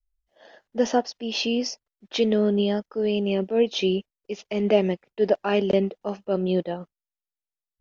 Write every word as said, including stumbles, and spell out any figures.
The subspecies "Junonia coenia bergi" is endemic to the island of Bermuda.